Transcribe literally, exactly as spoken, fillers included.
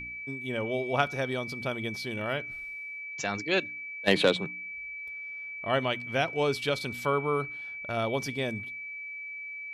you know, we'll we'll have to have you on sometime again soon. All right. Sounds good. Thanks, Justin. All right, Mike. That was Justin Ferber. Uh, once again,